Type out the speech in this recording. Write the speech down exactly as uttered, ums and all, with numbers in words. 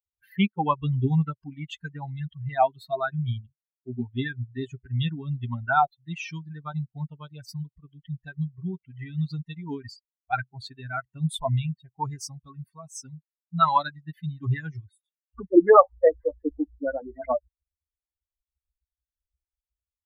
fica o abandono da política de aumento real do salário mínimo. O governo, desde o primeiro ano de mandato, deixou de levar em conta a variação do produto interno bruto de anos anteriores, para considerar tão somente a correção pela inflação na hora de definir o reajuste. O primeiro aspecto a ser considerado em relação